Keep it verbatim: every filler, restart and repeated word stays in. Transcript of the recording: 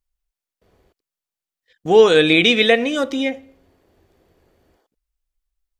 वो lady villain नहीं होती है?